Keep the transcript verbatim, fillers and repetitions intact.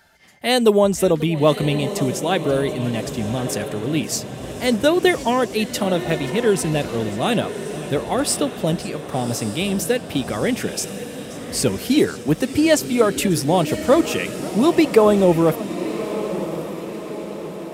and the ones that'll be welcoming it to its library in the next few months after release. And though there aren't a ton of heavy hitters in that early lineup, there are still plenty of promising games that pique our interest. So here, with the P S V R two's launch approaching, we'll be going over a